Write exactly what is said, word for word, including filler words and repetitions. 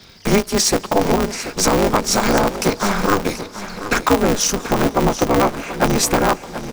pětiset korun zalovat zahrádky a hrody. Takové sucho nepamatovala ani stará